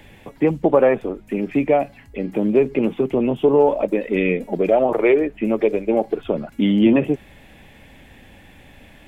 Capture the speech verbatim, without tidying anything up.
Tiempo para eso significa entender que nosotros no solo eh, operamos redes, sino que atendemos personas. Y en ese